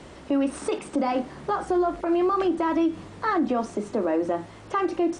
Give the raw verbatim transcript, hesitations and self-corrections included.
who is six today. Lots of love from your mummy, daddy and your sister Rosa. Time to go to